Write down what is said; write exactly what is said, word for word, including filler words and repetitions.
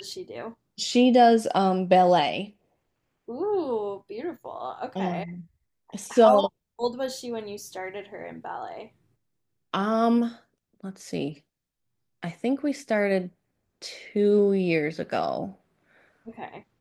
does she do? She does um ballet. Ooh, beautiful. Okay. Um, How so old was she when you started her in ballet? um let's see. I think we started two years ago. Okay.